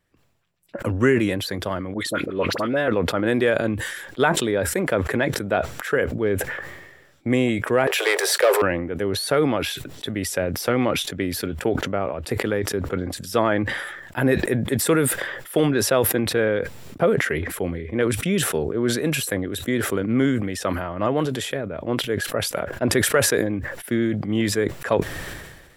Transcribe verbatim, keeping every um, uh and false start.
a really interesting time, and we spent a lot of time there, a lot of time in India, and latterly I think I've connected that trip with me gradually discovering that there was so much to be said, so much to be sort of talked about, articulated, put into design, and it, it, it sort of formed itself into poetry for me. You know, it was beautiful, it was interesting, it was beautiful, it moved me somehow, and I wanted to share that, I wanted to express that, and to express it in food, music, culture.